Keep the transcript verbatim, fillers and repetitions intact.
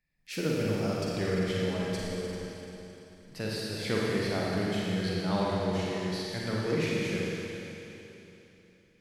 Should have been allowed to do it if she wanted to. Just to showcase how good she is and knowledgeable she is, and the relationship